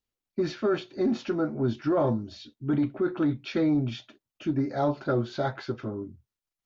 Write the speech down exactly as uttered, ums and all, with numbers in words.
His first instrument was drums, but he quickly changed to the alto saxophone.